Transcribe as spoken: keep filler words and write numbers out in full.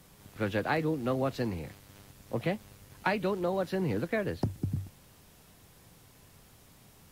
Because I don't know what's in here. Okay? I don't know what's in here. Look, there it is.